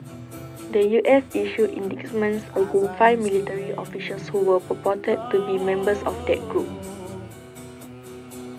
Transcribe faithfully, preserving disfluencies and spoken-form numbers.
The U S issued indictments against five military officials who were purported to be members of that group.